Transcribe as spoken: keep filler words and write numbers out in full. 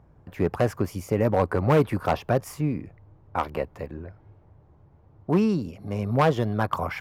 Tu es presque aussi célèbre que moi et tu craches pas dessus, argua-t-elle. Oui, mais moi je ne m'accroche